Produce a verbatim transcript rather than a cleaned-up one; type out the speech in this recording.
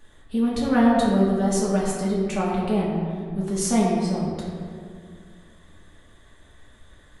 He went around to where the vessel rested and tried again, with the same result.